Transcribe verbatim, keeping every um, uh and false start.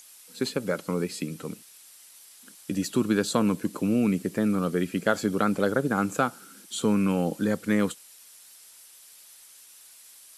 se si avvertono dei sintomi. I disturbi del sonno più comuni che tendono a verificarsi durante la gravidanza sono le apnee